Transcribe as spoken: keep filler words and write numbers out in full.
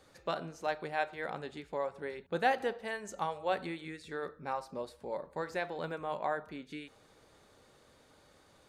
buttons like we have here on the G four oh three, but that depends on what you use your mouse most for. For example, M M O R P G,